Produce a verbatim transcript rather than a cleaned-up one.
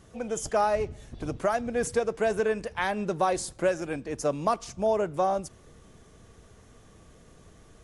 In the sky to the Prime Minister, the President and the Vice President. It's a much more advanced